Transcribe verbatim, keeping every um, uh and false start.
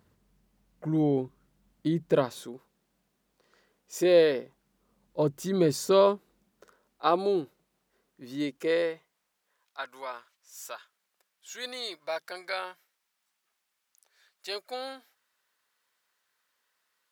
Klo itraso se otimeso amu vieke adua sa suini bakanga cekun